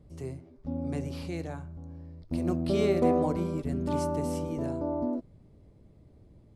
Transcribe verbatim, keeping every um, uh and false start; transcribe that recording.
me dijera que no quiere morir entristecida,